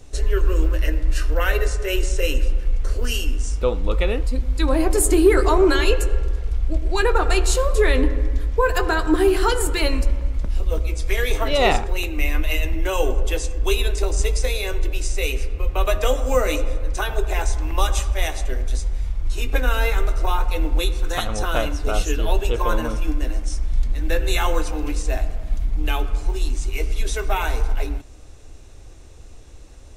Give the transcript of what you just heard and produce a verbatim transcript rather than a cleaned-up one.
in your room and try to stay safe, please. Don't look at it? Do, do I have to stay here all night? What about my children? What about my husband? Look, it's very hard yeah. to explain, ma'am, and no, just wait until six A M to be safe. But, but, but don't worry, the time will pass much faster. Just keep an eye on the clock and wait for that time. time. They should all be gone in a few minutes, and then the hours will reset. Now, please, if you survive, I...